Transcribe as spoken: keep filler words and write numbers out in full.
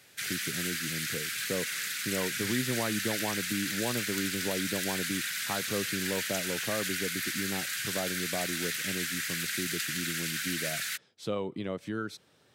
increase your energy intake. So, you know, the reason why you don't want to be, one of the reasons why you don't want to be high protein, low fat, low carb is that because you're not providing your body with energy from the food that you're eating when you do that. So, you know, if you're